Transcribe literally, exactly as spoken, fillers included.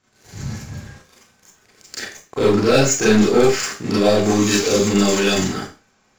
Когда Standoff два будет обновлен?